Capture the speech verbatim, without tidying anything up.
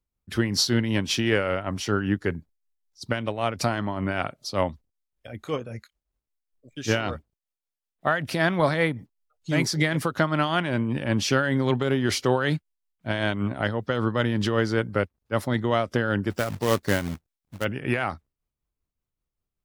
between Sunni and Shia, I'm sure you could spend a lot of time on that. So I could, I could, for yeah. sure. All right, Ken. Well, hey, thanks again for coming on and, and sharing a little bit of your story. And I hope everybody enjoys it, but definitely go out there and get that book. And, but yeah,